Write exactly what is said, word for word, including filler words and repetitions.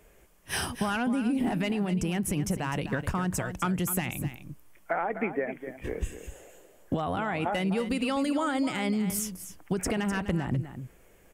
Well, I don't well, think you can have anyone, anyone dancing, dancing to that at your concert. concert. I'm just I'm saying. Just saying. I'd be dancing to it. Well, all right, then you'll be the only one, and what's going to happen then?